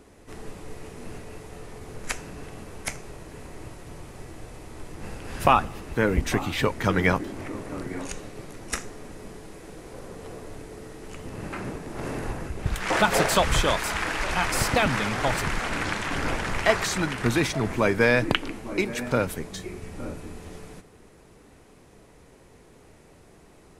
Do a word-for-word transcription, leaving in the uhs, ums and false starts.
Five. Very tricky shot coming up. That's a top shot. Outstanding potting. Excellent positional play there. Inch perfect.